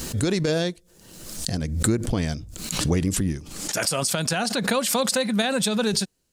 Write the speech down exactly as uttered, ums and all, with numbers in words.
goodie bag, and a good plan waiting for you. That sounds fantastic, Coach. Folks, take advantage of it. It's